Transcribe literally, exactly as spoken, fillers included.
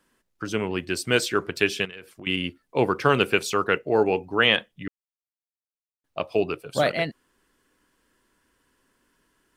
presumably dismiss your petition if we overturn the Fifth Circuit, or will grant you uphold the Fifth right. Circuit. And